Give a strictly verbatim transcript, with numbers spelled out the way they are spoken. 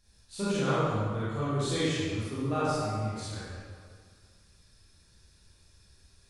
Such an outcome in a conversation was the last thing he expected.